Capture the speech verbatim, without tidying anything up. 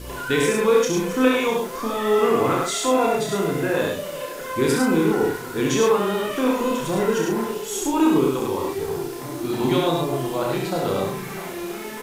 넥센과의 준 플레이오프를 워낙 치열하게 치렀는데 예상외로 엘지가 받는 플레이오프는 저 사람이 조금 수월해 보였던 것 같아요. 그 노경환 선수가 일 차전